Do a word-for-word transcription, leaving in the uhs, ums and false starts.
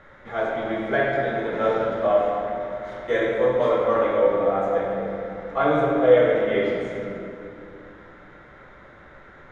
has been reflected in the development of Gaelic football and hurling over the last decade. I was a player in the eighties.